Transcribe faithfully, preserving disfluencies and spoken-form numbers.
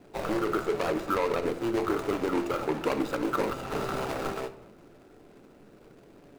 Quiero que sepáis lo agradecido que estoy de luchar junto a mis amigos.